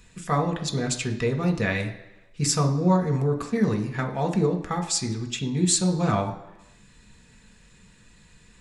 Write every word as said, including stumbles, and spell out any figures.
He followed his master day by day. He saw more and more clearly how all the old prophecies which he knew so well